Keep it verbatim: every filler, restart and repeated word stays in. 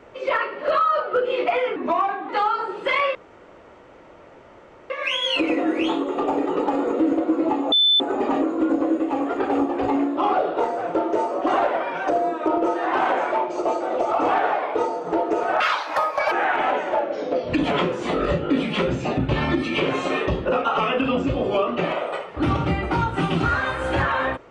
Jacob, el gordo se... Arrête de danser pour voir.